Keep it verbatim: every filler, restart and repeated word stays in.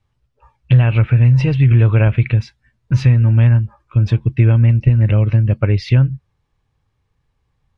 Las referencias bibliográficas se enumeran consecutivamente en el orden de aparición.